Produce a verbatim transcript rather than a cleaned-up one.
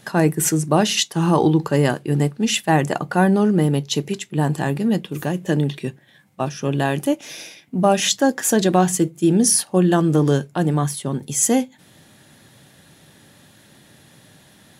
Kaygısız Baş, Taha Ulukaya yönetmiş. Ferdi Akarnur, Mehmet Çepiç, Bülent Ergün ve Turgay Tanülkü başrollerde. Başta kısaca bahsettiğimiz Hollandalı animasyon ise